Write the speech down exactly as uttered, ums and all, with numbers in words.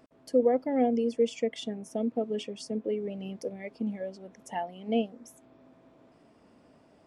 To work around these restrictions, some publishers simply renamed American heroes with Italian names.